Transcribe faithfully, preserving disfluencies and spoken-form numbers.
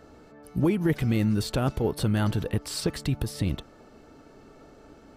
We'd recommend the starports are mounted at sixty percent.